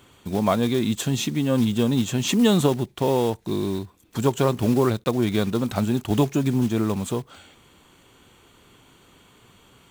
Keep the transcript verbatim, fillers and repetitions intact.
그리고 만약에 이천십이 년 이전에 이천십 년서부터 그 부적절한 동거를 했다고 얘기한다면 단순히 도덕적인 문제를 넘어서